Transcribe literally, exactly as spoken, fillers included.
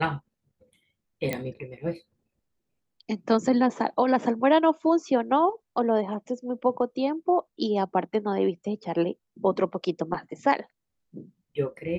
No, era mi primera vez. Entonces la sal- o la salmuera no funcionó o lo dejaste muy poco tiempo y aparte no debiste echarle otro poquito más de sal. Yo creí